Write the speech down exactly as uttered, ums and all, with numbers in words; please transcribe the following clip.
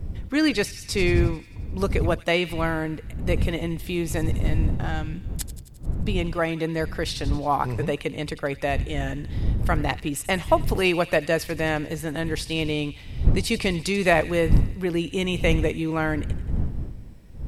really just to look at what they've learned that can infuse and, and um, be ingrained in their Christian walk, mm-hmm. that they can integrate that in from that piece. And hopefully what that does for them is an understanding that you can do that with really anything that you learn